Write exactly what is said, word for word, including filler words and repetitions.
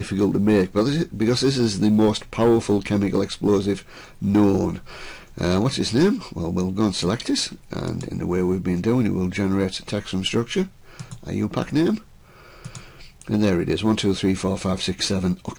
difficult to make, but this is, because this is the most powerful chemical explosive known. Uh, what's its name? Well, we'll go and select it, and in the way we've been doing it, we'll generate a text from structure, a U PAC name, and there it is, one, two, three, four, five, six, seven,